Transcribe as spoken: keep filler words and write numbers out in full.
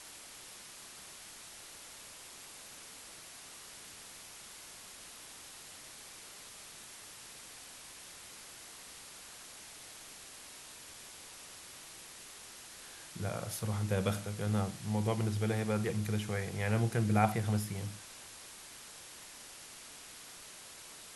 لا الصراحة انت يا بختك، انا الموضوع بالنسبة لي هيبقى ضيق من كده شوية، يعني انا ممكن بالعافية خمس ايام.